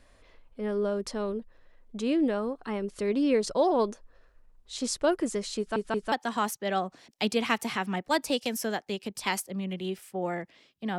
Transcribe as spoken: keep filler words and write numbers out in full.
in a low tone. "Do you know I am thirty years old?" She spoke as if she thought, thought at the hospital I did have to have my blood taken so that they could test immunity for, you know,